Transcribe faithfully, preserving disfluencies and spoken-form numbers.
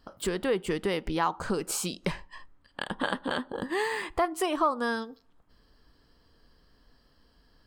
绝对绝对不要客气。但最后呢